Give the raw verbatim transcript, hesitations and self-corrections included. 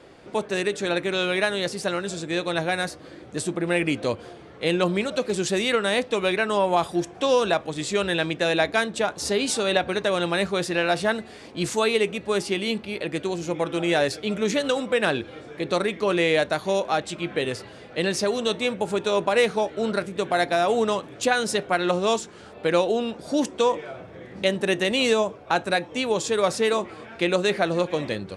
Poste derecho del arquero de Belgrano y así San Lorenzo se quedó con las ganas de su primer grito. En los minutos que sucedieron a esto, Belgrano ajustó la posición en la mitad de la cancha, se hizo de la pelota con el manejo de Zelarayán y fue ahí el equipo de Zielinski el que tuvo sus oportunidades, incluyendo un penal que Torrico le atajó a Chiqui Pérez. En el segundo tiempo fue todo parejo, un ratito para cada uno, chances para los dos, pero un justo, entretenido, atractivo cero a cero que los deja a los dos contentos.